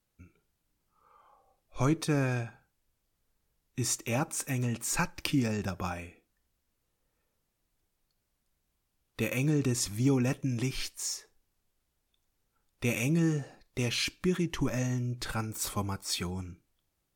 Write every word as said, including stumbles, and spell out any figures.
Heute ist Erzengel Zadkiel dabei, der Engel des violetten Lichts, der Engel der spirituellen Transformation.